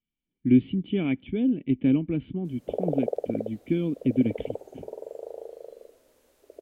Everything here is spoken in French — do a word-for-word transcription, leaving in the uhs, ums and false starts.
Le cimetière actuel est à l'emplacement du transept du chœur et de la crypte.